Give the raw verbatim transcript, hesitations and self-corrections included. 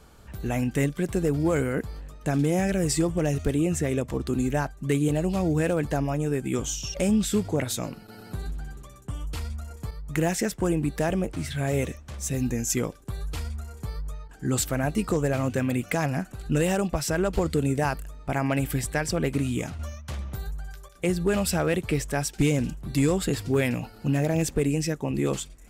La intérprete de Word también agradeció por la experiencia y la oportunidad de llenar un agujero del tamaño de Dios en su corazón. Gracias por invitarme, Israel, sentenció. Los fanáticos de la norteamericana no dejaron pasar la oportunidad para manifestar su alegría. Es bueno saber que estás bien, Dios es bueno, una gran experiencia con Dios